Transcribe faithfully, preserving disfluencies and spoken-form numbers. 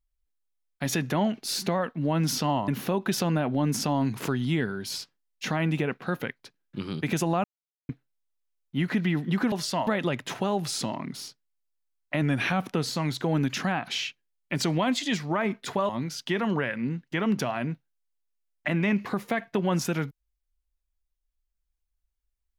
I said, don't start one song and focus on that one song for years trying to get it perfect. Mm-hmm. Because a lot of you could be, you could song, write like twelve songs and then half those songs go in the trash. And so why don't you just write twelve songs, get them written, get them done, and then perfect the ones that are